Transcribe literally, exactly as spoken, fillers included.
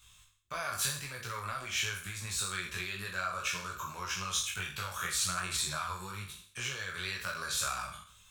Pár centimetrov navyše v biznisovej triede dáva človeku možnosť pri troche snahy si nahovoriť, že je v lietadle sám.